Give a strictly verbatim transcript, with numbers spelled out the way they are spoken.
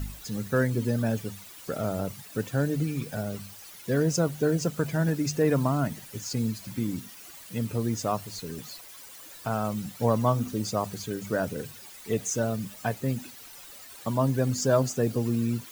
it's referring to them as uh, fraternity. Uh, there is a there is a fraternity state of mind, it seems to be, in police officers, um, or among police officers rather. It's um, I think among themselves they believe